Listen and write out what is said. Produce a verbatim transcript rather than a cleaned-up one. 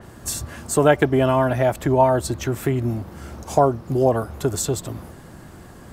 So that could be an hour and a half, two hours that you're feeding hard water to the system.